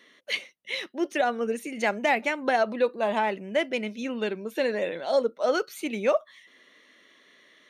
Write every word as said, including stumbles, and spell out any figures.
Bu travmaları sileceğim derken bayağı bloklar hâlinde benim yıllarımı, senelerimi alıp alıp siliyor.